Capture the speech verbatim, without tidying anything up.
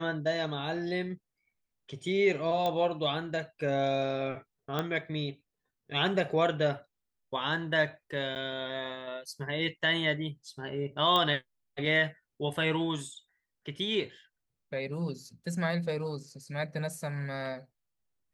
الزمن ده يا معلم كتير. اه برضو عندك آه عندك مين؟ عندك وردة، وعندك آه اسمها ايه التانية دي؟ اسمها ايه؟ اه نجاة وفيروز. كتير. فيروز؟ بتسمع ايه الفيروز؟ سمعت نسم